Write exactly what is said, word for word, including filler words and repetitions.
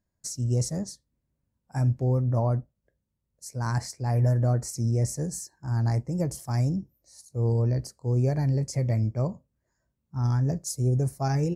C S S, import dot slash slider dot C S S, and I think it's fine. So let's go here and let's hit enter, and let's save the file